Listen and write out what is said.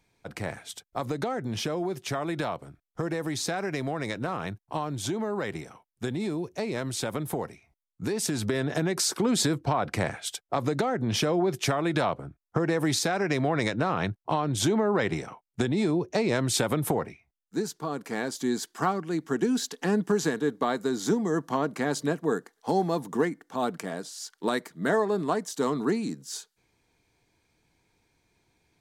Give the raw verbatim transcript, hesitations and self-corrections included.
Podcast of The Garden Show with Charlie Dobbin. Heard every Saturday morning at nine on Zoomer Radio, the new A M seven forty. This has been an exclusive podcast of The Garden Show with Charlie Dobbin. Heard every Saturday morning at nine on Zoomer Radio, the new A M seven forty. This podcast is proudly produced and presented by the Zoomer Podcast Network, home of great podcasts like Marilyn Lightstone Reads.